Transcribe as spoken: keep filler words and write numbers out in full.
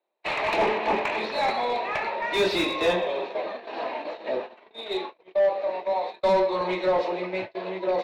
Ci siamo? Io sì, te? Qui mi portano cose, tolgono microfoni, mettono microfoni.